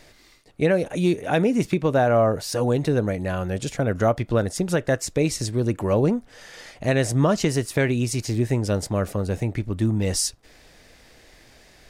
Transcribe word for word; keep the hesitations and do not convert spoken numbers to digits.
you know, you I meet these people that are so into them right now, and they're just trying to draw people in. It seems like that space is really growing. And as much as it's very easy to do things on smartphones, I think people do miss